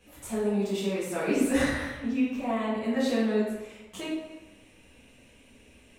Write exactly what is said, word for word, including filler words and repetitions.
telling you to share your stories, you can, in the show notes, click